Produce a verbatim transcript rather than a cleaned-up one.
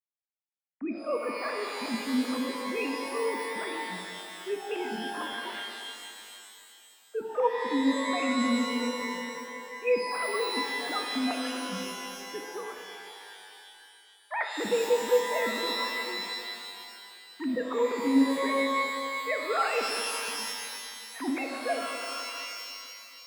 We focus our attention on the three full flames within the eye. The golden flame is our self-name, the source, activated with every eye. And the golden flame, it rises and makes us